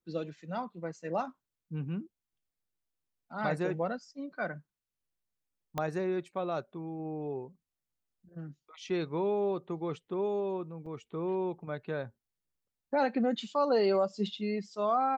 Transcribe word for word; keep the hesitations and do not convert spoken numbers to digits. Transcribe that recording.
episódio final que vai sair lá? Uhum. Ah, Mas então eu, bora sim, cara. mas aí eu ia te falar, tu, Hum. tu chegou, tu gostou, não gostou, como é que é? Cara, que nem eu te falei, eu assisti só